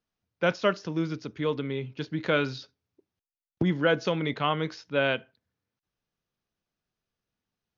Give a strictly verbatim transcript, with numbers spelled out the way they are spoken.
that starts to lose its appeal to me, just because we've read so many comics that